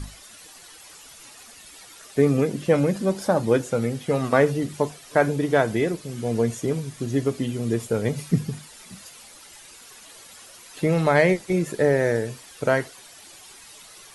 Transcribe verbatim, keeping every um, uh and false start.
Tem muito, tinha muitos outros sabores também. Tinha um mais de focado em brigadeiro, com bombom em cima. Inclusive eu pedi um desse também. Tinha um mais é, pra